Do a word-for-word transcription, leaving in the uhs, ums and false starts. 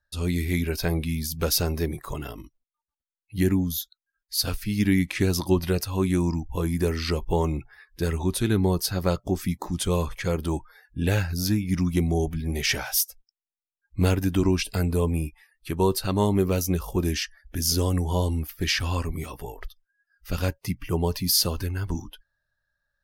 های حیرت انگیز بسنده می کنم. یه روز سفیر یکی از قدرت‌های اروپایی در ژاپن در هتل ما توقفی کوتاه کرد و لحظه‌ای روی مبل نشست. مرد درشت اندامی که با تمام وزن خودش به زانوهام فشار می آورد. فقط دیپلماتی ساده نبود.